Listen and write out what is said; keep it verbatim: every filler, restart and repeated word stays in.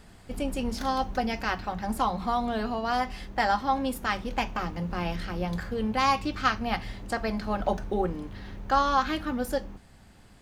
จริงๆชอบบรรยากาศของทั้งสองห้องเลยเพราะว่าแต่ละห้องมีสไตล์ที่แตกต่างกันไปค่ะอย่างคืนแรกที่พักเนี่ยจะเป็นโทนอบอุ่นก็ให้ความรู้สึก